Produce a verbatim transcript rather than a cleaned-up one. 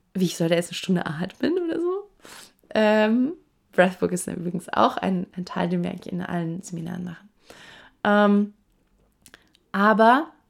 wie ich sollte erst eine Stunde atmen oder so. Ähm, Breathwork ist übrigens auch ein, ein Teil, den wir eigentlich in allen Seminaren machen. Ähm, aber